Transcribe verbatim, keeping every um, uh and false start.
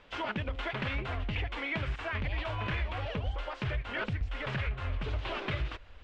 Sure didn't affect me, kept me in the sack, and you don't feel. So I stay music's the escape to the front end.